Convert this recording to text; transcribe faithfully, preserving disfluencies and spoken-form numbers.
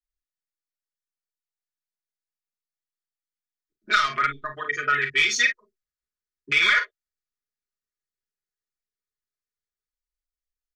No, pero no puede ser tan difícil. Dime.